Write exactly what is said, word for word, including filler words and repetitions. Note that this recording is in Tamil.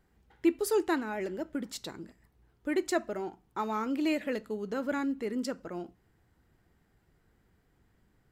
திப்பு சுல்தான் ஆளுங்க பிடிச்சிட்டாங்க. பிடிச்சப்புறம் அவன் ஆங்கிலேயர்களுக்கு உதவுறான்னு தெரிஞ்சப்புறம்